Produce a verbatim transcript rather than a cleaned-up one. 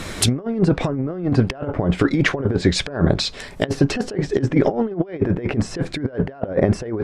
It's millions upon millions of data points for each one of its experiments, and statistics is the only way that they can sift through that data and say with